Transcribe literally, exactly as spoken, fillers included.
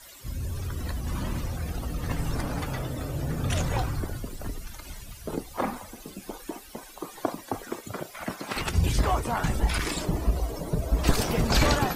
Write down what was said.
It's go time!